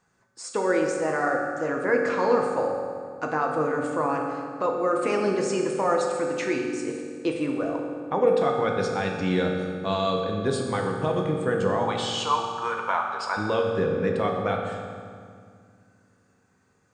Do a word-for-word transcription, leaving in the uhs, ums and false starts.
stories that are that are very colorful about voter fraud, but we're failing to see the forest for the trees, if if you will. I want to talk about this idea of, and this is my Republican friends are always so good about this. I love them. They talk about